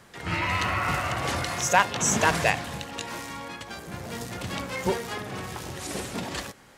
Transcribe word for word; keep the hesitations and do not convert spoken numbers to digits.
Stop, stop that.